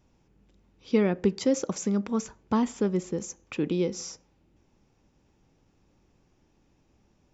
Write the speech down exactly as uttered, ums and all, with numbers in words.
Here are pictures of Singapore's bus services through the years.